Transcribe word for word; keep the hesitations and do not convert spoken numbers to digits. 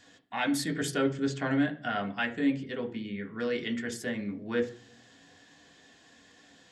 I'm super stoked for this tournament. Um, I think it'll be really interesting with